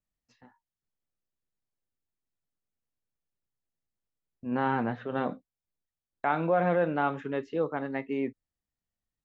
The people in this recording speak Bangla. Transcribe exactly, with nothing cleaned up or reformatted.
না না, শোনা, টাঙ্গুয়ার হারের নাম শুনেছি, ওখানে নাকি